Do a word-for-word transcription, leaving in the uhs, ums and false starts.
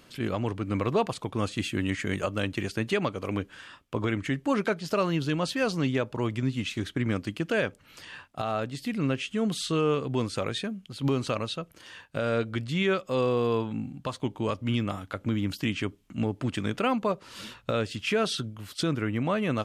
А может быть, номер два, поскольку у нас есть сегодня еще одна интересная тема, о которой мы поговорим чуть позже. Как ни странно, они взаимосвязаны. Я про генетические эксперименты Китая. А действительно, начнем с Буэнос-Айреса, с Буэнос-Айреса, где, поскольку отменена, как мы видим, встреча Путина и Трампа, сейчас в центре внимания